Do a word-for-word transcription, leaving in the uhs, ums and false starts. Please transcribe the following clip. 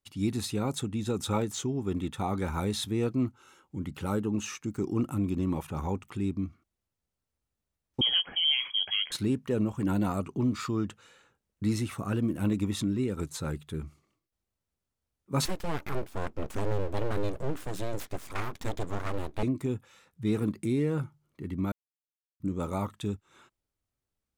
jedes Jahr zu dieser Zeit so, wenn die Tage heiß werden und die Kleidungsstücke unangenehm auf der Haut kleben? Es lebt er noch in einer Art Unschuld, die sich vor allem in einer gewissen Leere zeigte. Was hätte er antworten können, wenn man ihn unversehens gefragt hätte, woran er denke, während er, der die meisten überragte,